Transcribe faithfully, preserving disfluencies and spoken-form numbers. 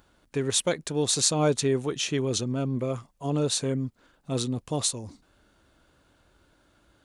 The respectable society of which he was a member honours him as an apostle.